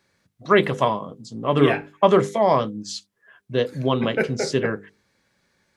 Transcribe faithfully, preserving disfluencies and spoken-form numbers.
breakathons and other yeah. other thons that one might consider.